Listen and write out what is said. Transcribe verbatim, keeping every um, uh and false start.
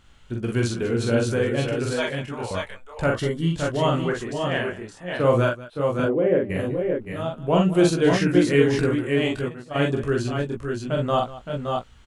the visitors as they enter the second door, touching each one with his hand, so that so that way again, way again, not one visitor should be able to remain inside the prison and not and not